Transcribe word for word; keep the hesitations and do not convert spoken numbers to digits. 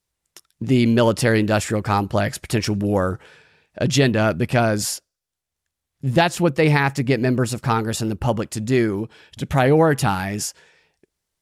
the military-industrial complex, potential war agenda, because that's what they have to get members of Congress and the public to do, to prioritize